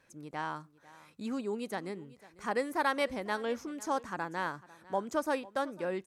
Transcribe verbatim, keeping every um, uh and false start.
이후 용의자는 다른 사람의 배낭을 훔쳐 달아나 멈춰서 있던 열차